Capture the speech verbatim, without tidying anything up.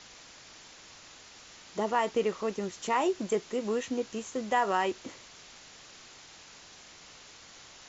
Давай переходим в чай, где ты будешь мне писать давай.